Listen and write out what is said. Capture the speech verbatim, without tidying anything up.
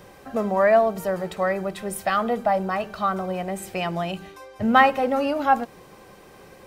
Memorial Observatory, which was founded by Mike Connolly and his family. And Mike, I know you have